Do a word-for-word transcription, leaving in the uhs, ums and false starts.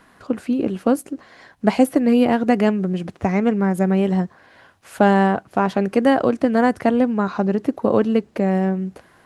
بدخل فيه الفصل بحس ان هي اخده جنب، مش بتتعامل مع زمايلها. ف... فعشان كده قلت ان انا اتكلم مع حضرتك واقولك